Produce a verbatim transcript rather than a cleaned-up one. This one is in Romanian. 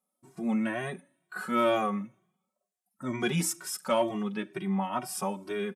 spune că îmi risc scaunul de primar sau de